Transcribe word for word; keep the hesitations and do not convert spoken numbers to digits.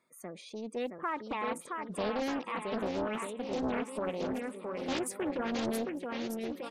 So she did so podcast, podcast, dating after divorce in your forties. Thanks for joining me.